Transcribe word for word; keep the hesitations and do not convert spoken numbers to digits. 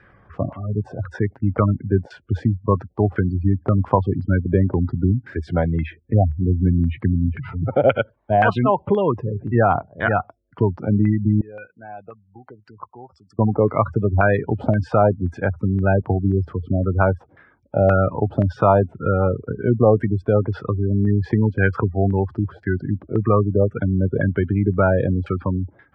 Van, oh, dit is echt sick, hier kan ik, dit is precies wat ik tof vind, dus hier kan ik vast wel iets mee bedenken om te doen. Dit is mijn niche. Ja, dit is mijn niche, ik heb een niche gevonden. nou ja, Pascal Claude heet hij. Ja, ja, ja, klopt. En die, die, uh, nou ja, dat boek heb ik toen gekocht. Toen kwam ik ook achter dat hij op zijn site, dit is echt een lijpe hobbyist volgens mij, dat hij heeft uh, op zijn site, uh, uploadt hij dus telkens als hij een nieuw singeltje heeft gevonden of toegestuurd, uploadt hij dat en met de M P drie erbij en een soort van